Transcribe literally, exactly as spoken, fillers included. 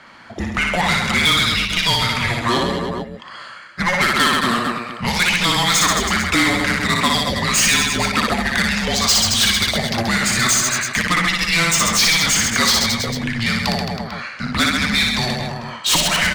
sanciones en caso de incumplimiento. El planteamiento surge